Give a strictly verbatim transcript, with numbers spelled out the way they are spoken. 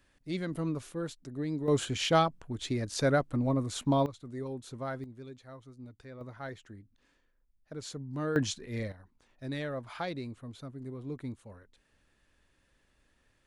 Even from the first, the greengrocer's shop, which he had set up in one of the smallest of the old surviving village houses in the tail of the high street, had a submerged air, an air of hiding from something that was looking for it.